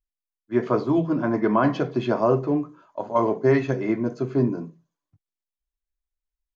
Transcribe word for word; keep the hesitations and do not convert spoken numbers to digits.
Wir versuchen, eine gemeinschaftliche Haltung auf europäischer Ebene zu finden.